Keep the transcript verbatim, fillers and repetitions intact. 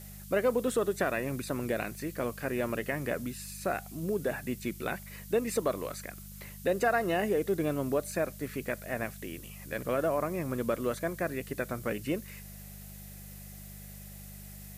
Mereka butuh suatu cara yang bisa menggaransi kalau karya mereka nggak bisa mudah diciplak dan disebarluaskan. Dan caranya yaitu dengan membuat sertifikat N F T ini. Dan kalau ada orang yang menyebarluaskan karya kita tanpa izin,